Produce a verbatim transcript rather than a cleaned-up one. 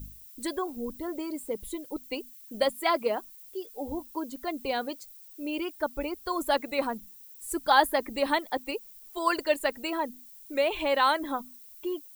ਜਦੋਂ ਹੋਟਲ ਦੇ ਰਿਸੈਪਸ਼ਨ ਉੱਤੇ ਦੱਸਿਆ ਗਿਆ ਕੀ ਉਹ ਕੁੱਝ ਘੰਟਿਆਂ ਵਿੱਚ ਮੇਰੇ ਕੱਪੜੇ ਧੋ ਸਕਦੇ ਹਨ, ਸੁਕਾ ਸਕਦੇ ਹਨ ਅਤੇ ਫੋਲਡ ਕਰ ਸਕਦੇ ਹਨ। ਮੈਂ ਹੈਰਾਨ ਹਾਂ ਕੀ